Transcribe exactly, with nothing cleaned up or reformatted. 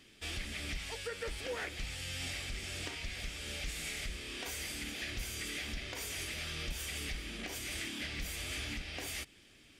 Up in the swing!